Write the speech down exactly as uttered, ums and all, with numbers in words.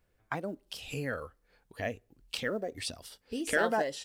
I don't care. Okay. Care about yourself. Be care selfish.